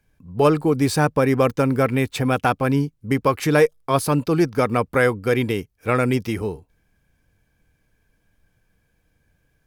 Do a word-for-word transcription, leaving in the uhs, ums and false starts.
बलको दिशा परिवर्तन गर्ने क्षमता पनि विपक्षीलाई असन्तुलित गर्न प्रयोग गरिने रणनीति हो।